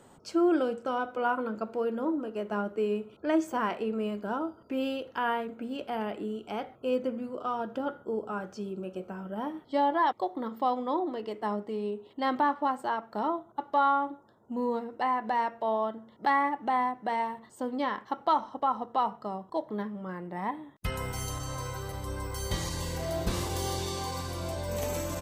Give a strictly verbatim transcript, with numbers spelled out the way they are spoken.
chú lôi to plong nằng cặp bôi nốt mấy cái tàu thì lấy xài email đó b i b r e s a w r dot org mấy cái tàu đó do đó cúc nằng phong nốt mấy cái tàu thì làm ba WhatsApp có apong mùa ba ba pon ba ba ba số nhà hấp bò hấp bò hấp bò có cúc nằng màn đó